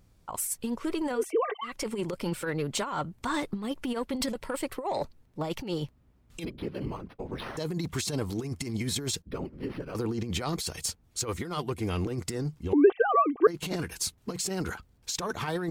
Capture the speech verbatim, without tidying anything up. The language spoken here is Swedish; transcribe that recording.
including those who are actively looking for a new job, but might be open to the perfect role, like me. In a given month, over seventy percent of LinkedIn users don't visit other leading job sites. So if you're not looking on LinkedIn, you'll miss out on great candidates, like Sandra. Start hiring